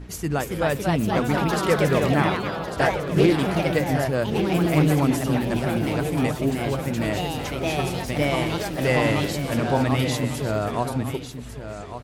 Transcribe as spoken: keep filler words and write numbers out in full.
Like thirteen that we can just get rid of now, that really couldn't get into anyone's team in the Premier League. I think they're all fourth in there. They're an abomination to Arsenal football.